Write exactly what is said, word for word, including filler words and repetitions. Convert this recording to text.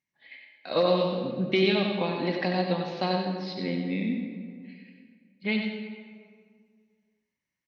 Hors dehors quoi, l'escalade en salle, sur les murs. J'ai